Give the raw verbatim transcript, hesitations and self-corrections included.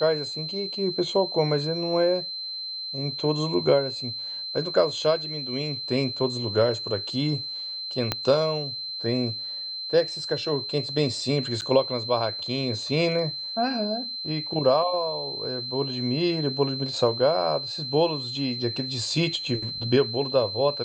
locais assim que, que o pessoal come, mas ele não é em todos os lugares assim. Mas no caso, chá de amendoim tem em todos os lugares por aqui. Quentão, tem até esses cachorro quentes bem simples que eles colocam nas barraquinhas assim, né? Aham. E curau, é, bolo de milho, bolo de milho salgado, esses bolos de, de aquele de sítio, de, do bolo da avó